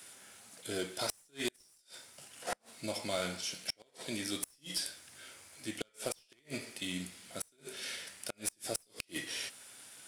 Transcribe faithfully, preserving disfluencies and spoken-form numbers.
äh, passte jetzt nochmal in die so zieht und die bleibt fast stehen, die Masse, dann ist sie fast okay.